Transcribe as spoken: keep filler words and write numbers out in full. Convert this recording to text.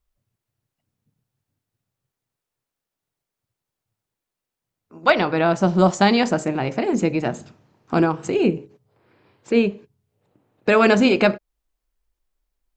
Bueno, pero esos dos años hacen la diferencia, quizás. ¿O no? Sí, sí. Pero bueno, sí, que